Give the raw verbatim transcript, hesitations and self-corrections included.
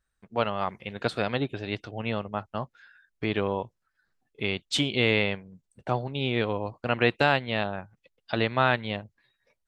Bueno, am- en el caso de América sería Estados Unidos nomás, ¿no? Pero eh, Chi- eh, Estados Unidos, Gran Bretaña, Alemania.